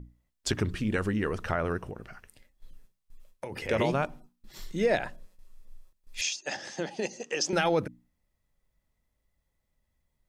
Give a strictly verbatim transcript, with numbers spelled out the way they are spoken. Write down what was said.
to compete every year with Kyler at quarterback. Okay. Got all that? Yeah. Isn't that what